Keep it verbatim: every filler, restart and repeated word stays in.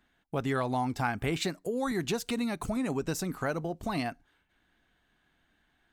Whether you're a longtime patient or you're just getting acquainted with this incredible plant,